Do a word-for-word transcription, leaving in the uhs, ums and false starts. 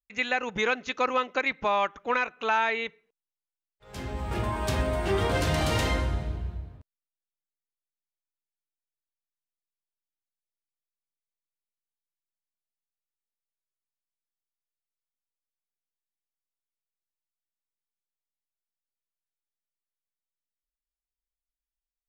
जिल्लारू Biranchi करुआंक report Konark live.